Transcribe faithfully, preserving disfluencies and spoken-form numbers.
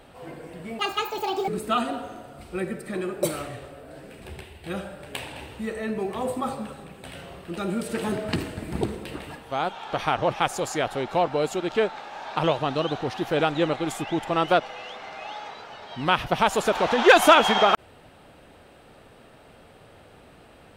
Bis dahin und dann gibt es keine Rückenlage. Ja? Hier Ellenbogen aufmachen und dann Hüfte ran. و به هر حال حساسیت‌های کار باعث شده که علاقمندان به کشتی فعلا یه مقداری سکوت کنند و محو حساسیت کار یه سر زیر بغل